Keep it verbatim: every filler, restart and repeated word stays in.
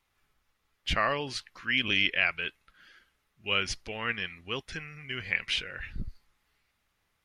Charles Greeley Abbott was born in Wilton, New Hampshire.